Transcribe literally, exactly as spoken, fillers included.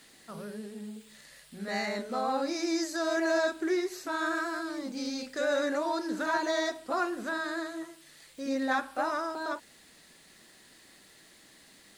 Mais Moïse le plus fin dit que l'eau ne valait pas le vin, il l'a pas